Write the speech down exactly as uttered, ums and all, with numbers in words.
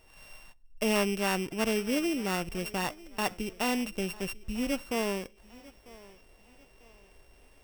And um, what I really loved is that at the end there's this beautiful